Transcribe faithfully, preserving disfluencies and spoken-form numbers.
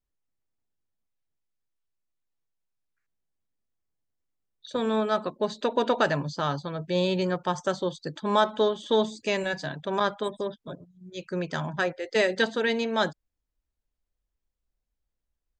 そのなんかコストコとかでもさ、その瓶入りのパスタソースってトマトソース系のやつじゃない？トマトソースとニンニクみたいなのが入ってて、じゃあそれにまあ